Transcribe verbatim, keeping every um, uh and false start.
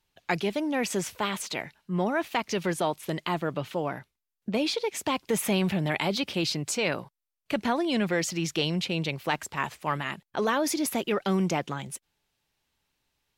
are giving nurses faster, more effective results than ever before. They should expect the same from their education, too. Capella University's game-changing FlexPath format allows you to set your own deadlines